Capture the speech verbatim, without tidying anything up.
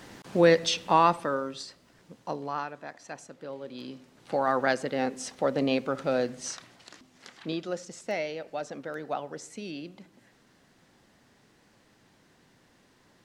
which offers a lot of accessibility for our residents, for the neighborhoods. Needless to say, it wasn't very well received.